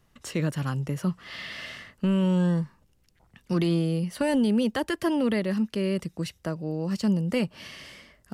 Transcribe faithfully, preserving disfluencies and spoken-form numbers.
제가 잘 안 돼서. 음, 우리 소연님이 따뜻한 노래를 함께 듣고 싶다고 하셨는데